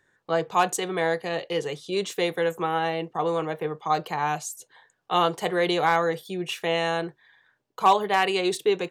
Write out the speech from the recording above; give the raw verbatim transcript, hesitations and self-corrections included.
Like, Pod Save America is a huge favorite of mine, probably one of my favorite podcasts. Um, TED Radio Hour, a huge fan. Call Her Daddy, I used to be a big